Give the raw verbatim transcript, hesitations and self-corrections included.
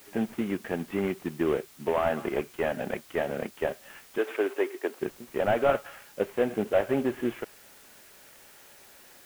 consistency, you continue to do it blindly again and again and again, just for the sake of consistency. And I got a sentence, I think this is from